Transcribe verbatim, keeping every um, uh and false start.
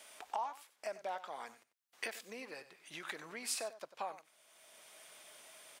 Off and back on. If needed, you can reset the pump